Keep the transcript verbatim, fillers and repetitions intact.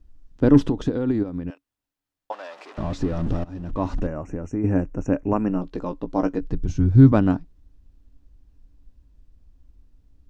Perustuuko se öljyäminen moneenkin asiaan tai lähinnä kahteen asiaan? Siihen, että se laminaatti kautta parketti pysyy hyvänä